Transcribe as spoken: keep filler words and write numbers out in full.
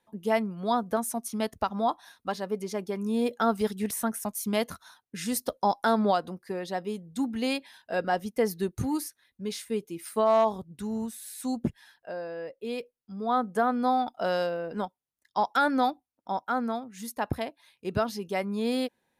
gagne moins d'un centimètre par mois, bah, j'avais déjà gagné un virgule cinq centimètres juste en un mois. Donc, heu, j'avais doublé, heu, ma vitesse de pouce. Mes cheveux étaient forts, doux, souples, heu et moins d'un an, heu, non, en un an en un an, juste après et ben, j'ai gagné